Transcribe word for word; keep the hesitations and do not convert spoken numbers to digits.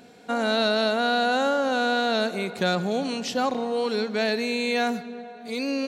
أولئك هم شر البرية. إن